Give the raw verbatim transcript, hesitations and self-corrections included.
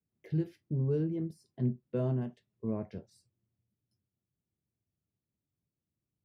Clifton Williams and Bernard Rogers.